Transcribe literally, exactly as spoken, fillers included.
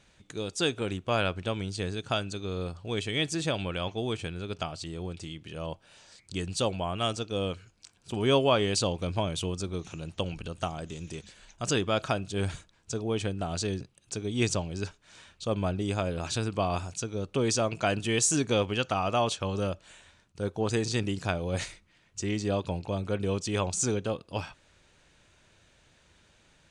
个这个礼拜啦，比较明显是看这个味全，因为之前我们有聊过味全的这个打击的问题比较严重嘛，那这个左右外野手跟胖也说这个可能洞比较大一点点。那这礼拜看就这个味全打线，这个叶总也是算蛮厉害的啦，就是把这个对上感觉四个比较打得到球的，对郭天信、李凯威、吉吉吉到巩冠跟刘基宏四个就哇，